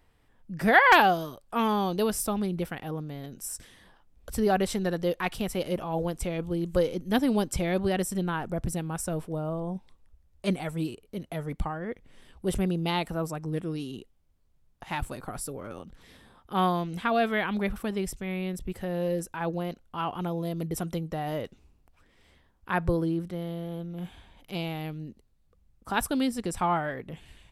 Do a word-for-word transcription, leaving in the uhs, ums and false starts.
girl, um, there was so many different elements to the audition that I did. I can't say it all went terribly, but it, nothing went terribly. I just did not represent myself well in every in every part, which made me mad because I was like literally halfway across the world. Um, however, I'm grateful for the experience because I went out on a limb and did something that I believed in, and classical music is hard.